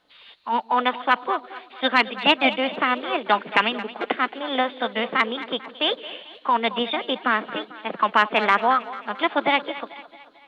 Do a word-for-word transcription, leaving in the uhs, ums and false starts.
On, on ne reçoit pas sur un budget de deux cent mille. Donc, c'est quand même beaucoup, trente mille là, sur deux cent mille qui est coupé, qu'on a déjà dépensé. Est-ce qu'on pensait l'avoir? Donc là, il faut dire, OK, il faut